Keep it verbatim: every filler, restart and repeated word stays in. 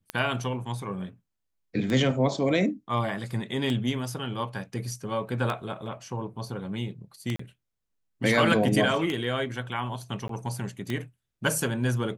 فعلا شغل في مصر قليل. الفيجن في مصر قليل. اه يعني لكن ان ال بي مثلا اللي هو بتاع التكست بقى وكده، لا لا لا، شغل في مصر جميل وكتير. مش هقول بجد لك كتير والله. قوي، الاي اي بشكل عام اصلا شغله في مصر مش كتير، بس بالنسبه